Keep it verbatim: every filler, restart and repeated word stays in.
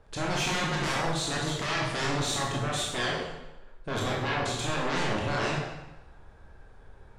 Turn the shade of the house, let us drive through the sort of our spirit. There's not more to turn around here.